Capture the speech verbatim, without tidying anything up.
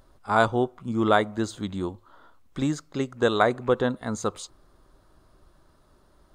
I hope you like this video. Please click the like button and subscribe.